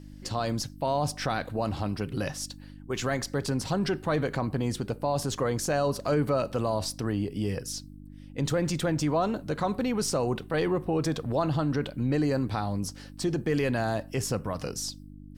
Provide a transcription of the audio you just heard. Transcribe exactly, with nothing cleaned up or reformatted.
Times Fast Track one hundred list, which ranks Britain's one hundred private companies with the fastest growing sales over the last three years. In twenty twenty-one, the company was sold for a reported one hundred million pounds to the billionaire Issa Brothers.